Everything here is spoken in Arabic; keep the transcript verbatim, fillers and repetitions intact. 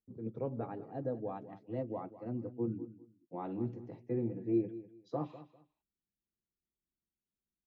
متربي على الادب وعلى الاخلاق وعلى الكلام ده كله، وعلى ان انت تحترم الغير، صح؟